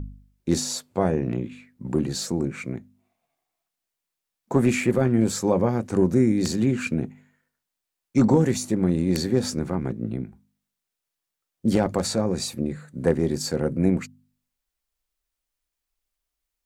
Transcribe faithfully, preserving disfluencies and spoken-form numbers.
из спальней были слышны. К увещеванию слова, труды излишны, и горести мои известны вам одним. Я опасалась в них довериться родным,